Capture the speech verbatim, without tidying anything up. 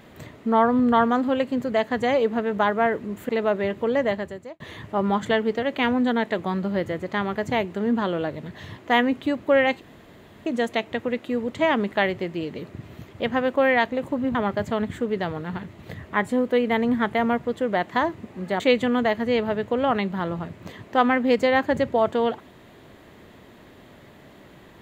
নরম নর্মাল হলে কিন্তু দেখা যায় এভাবে বারবার ফেলে বা বের করলে দেখা যায় যে মশলার ভিতরে কেমন যেন একটা গন্ধ হয়ে যায়, যেটা আমার কাছে একদমই ভালো লাগে না। তাই আমি কিউব করে রাখি, জাস্ট একটা করে কিউব উঠে আমি কারিতে দিয়ে দিই। এভাবে করে রাখলে খুবই আমার কাছে অনেক সুবিধা মনে হয়। আর যেহেতু ইদানিং হাতে আমার প্রচুর ব্যথা, সেই জন্য দেখা যায় এভাবে করলে অনেক ভালো হয়। তো আমার ভেজে রাখা যে পটল